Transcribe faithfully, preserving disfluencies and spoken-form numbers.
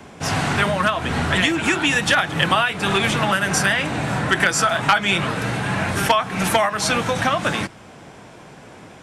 They won't help me. You you be the judge. Am I delusional and insane? Because, uh, I mean, fuck the pharmaceutical companies.